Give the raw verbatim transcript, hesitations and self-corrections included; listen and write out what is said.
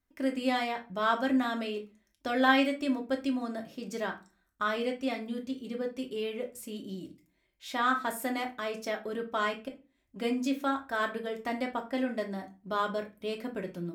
കൃതിയായ ബാബർനാമയിൽ തൊള്ളായിരത്തി മുപ്പത്തിമൂന്ന് ഹിജ്റ (ആയിരത്തിഅഞ്ഞൂറ്റിഇരുപത്തിഏഴ് സിഇ) യിൽ ഷാ ഹസ്സന് അയച്ച ഒരു പായ്ക്ക് ഗഞ്ചിഫ കാർഡുകൾ തന്റെ പക്കലുണ്ടെന്ന് ബാബർ രേഖപ്പെടുത്തുന്നു.